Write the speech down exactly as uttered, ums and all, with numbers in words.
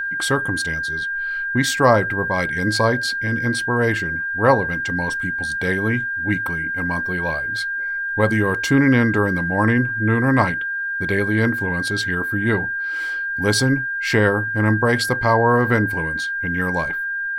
circumstances, we strive to provide insights and inspiration relevant to most people's daily, weekly, and monthly lives. Whether you're tuning in during the morning, noon, or night, the Daily Influence is here for you. Listen, share, and embrace the power of influence in your life.